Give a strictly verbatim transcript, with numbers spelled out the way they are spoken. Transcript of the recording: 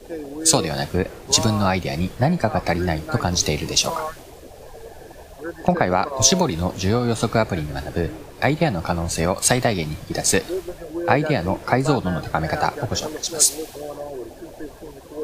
そうではなく、自分のアイデアに何かが足りないと感じているでしょうか。今回は小絞りの需要予測アプリに学ぶアイデアの可能性を最大限に引き出すアイデアの解像度の高め方をご紹介します。